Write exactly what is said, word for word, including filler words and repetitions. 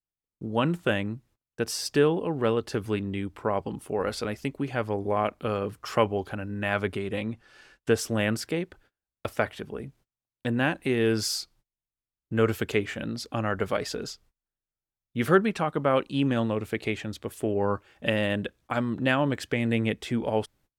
One thing that's still a relatively new problem for us, and I think we have a lot of trouble kind of navigating this landscape effectively, and that is notifications on our devices. You've heard me talk about email notifications before, and I'm now I'm expanding it to all